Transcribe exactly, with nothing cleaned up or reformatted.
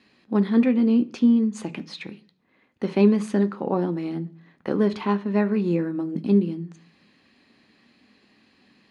one hundred eighteen Second Street, the famous cynical oil man that lived half of every year among the Indians.